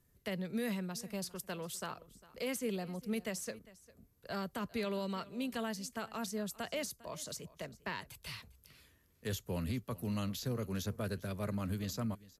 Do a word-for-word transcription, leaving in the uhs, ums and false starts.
myöhemmässä keskustelussa esille, mutta mites Tapio Luoma, minkälaisista asioista Espoossa sitten päätetään? Espoon hiippakunnan seurakunnissa päätetään varmaan hyvin sama